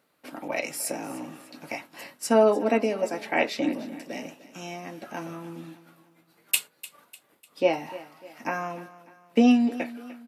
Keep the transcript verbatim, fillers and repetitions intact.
away. So, okay. So what I did was I tried shingling today, and um, yeah, um, being